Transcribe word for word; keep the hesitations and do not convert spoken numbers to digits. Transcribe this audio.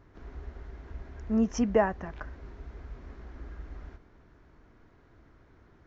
не тебя так